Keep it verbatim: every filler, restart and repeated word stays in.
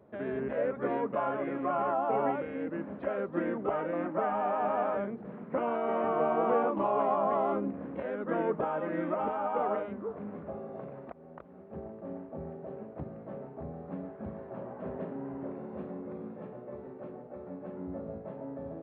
Everybody rocks, everybody rocks, come on, everybody rocks.